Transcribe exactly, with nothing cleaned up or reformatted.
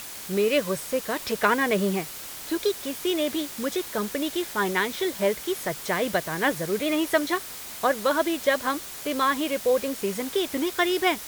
मेरे गुस्से का ठिकाना नहीं है, क्योंकि किसी ने भी मुझे कंपनी की फाइनेंशियल हेल्थ की सच्चाई बताना जरूरी नहीं समझा, और वह भी जब हम तिमाही रिपोर्टिंग सीजन के इतने करीब हैं।